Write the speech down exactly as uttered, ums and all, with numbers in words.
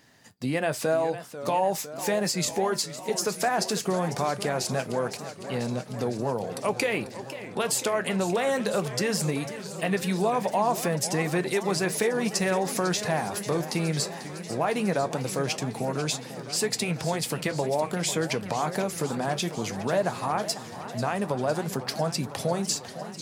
The N F L, golf, fantasy sports, it's the fastest growing podcast network in the world. Okay, let's start in the land of Disney. And if you love offense, David, it was a fairy tale first half. Both teams lighting it up in the first two quarters. sixteen points for Kemba Walker. Serge Ibaka for the Magic was red hot. nine of eleven for twenty points.